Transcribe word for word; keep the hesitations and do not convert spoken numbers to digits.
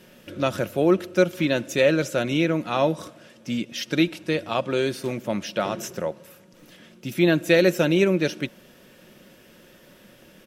Nach erfolgter finanzieller Sanierung auch die strikte Ablösung vom Staatstropf. Die finanzielle Sanierung der Spitäler